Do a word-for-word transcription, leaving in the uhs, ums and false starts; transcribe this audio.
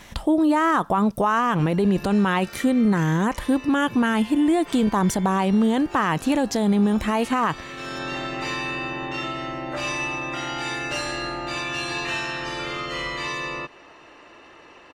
ทุ่งหญ้ากว้างๆไม่ได้มีต้นไม้ขึ้นหนาทึบมากมายให้เลือกกินตามสบายเหมือนป่าที่เราเจอในเมืองไทยค่ะ